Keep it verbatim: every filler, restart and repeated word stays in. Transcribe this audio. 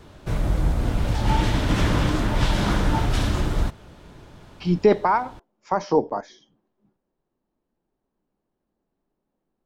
Qui té pa, fa sopes.